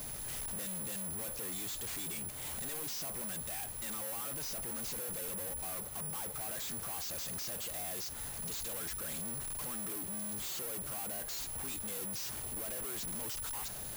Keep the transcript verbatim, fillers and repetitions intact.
than, than what they're used to feeding. And then we supplement that. And a lot of the supplements that are available are, are byproducts from processing, such as distiller's grain, corn gluten, soy products, wheat nibs, whatever is most cost